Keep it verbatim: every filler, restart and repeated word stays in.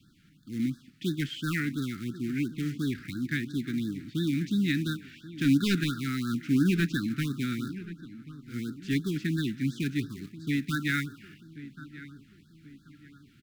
我们这个十二个呃主日都会涵盖这个内容，所以我们今年的整个的呃主日的讲道的呃结构现在已经设计好了，所以大家。